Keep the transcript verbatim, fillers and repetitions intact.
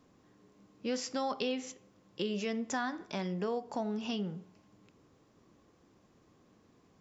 Yusnor Ef, Adrian Tan and Loh Kok Heng